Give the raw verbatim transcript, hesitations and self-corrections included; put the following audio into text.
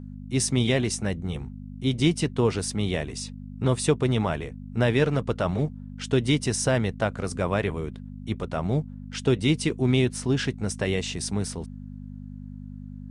И смеялись над ним. И дети тоже смеялись, но все понимали, наверное потому, что дети сами так разговаривают, и потому, что дети умеют слышать настоящий смысл.